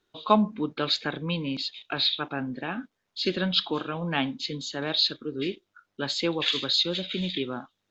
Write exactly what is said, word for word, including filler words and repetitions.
El còmput dels terminis es reprendrà si transcorre un any sense haver-se produït la seua aprovació definitiva.